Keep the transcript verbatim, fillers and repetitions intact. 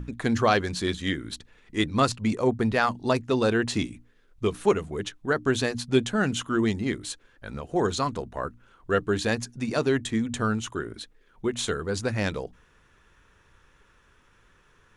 contrivance is used, it must be opened out like the letter T, the foot of which represents the turn screw in use, and the horizontal part represents the other two turn screws, which serve as the handle.